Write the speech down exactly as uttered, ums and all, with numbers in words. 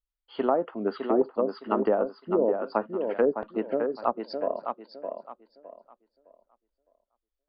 Die Leitung des Klosters nahm der als bezeichnete Stellvertreter des Abts wahr.